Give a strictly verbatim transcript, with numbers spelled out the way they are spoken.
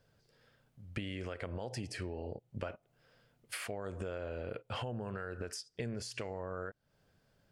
be like a multi-tool, but for the homeowner that's in the store,